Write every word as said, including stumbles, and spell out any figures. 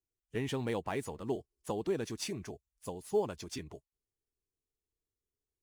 人生没有白走的路，走对了就庆祝，走错了就进步。